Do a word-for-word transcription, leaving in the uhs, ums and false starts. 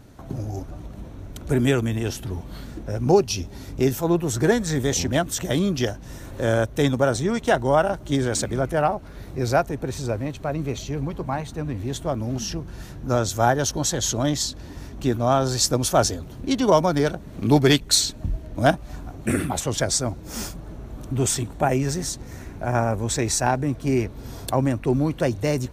o primeiro-ministro eh, Modi, ele falou dos grandes investimentos que a Índia eh, tem no Brasil e que agora quis essa bilateral, exata e precisamente para investir muito mais, tendo em vista o anúncio das várias concessões que nós estamos fazendo. E de igual maneira, no BRICS, não é? Uma associação dos cinco países, ah, vocês sabem que aumentou muito a ideia de